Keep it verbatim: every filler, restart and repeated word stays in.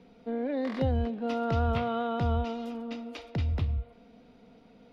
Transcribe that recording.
जगा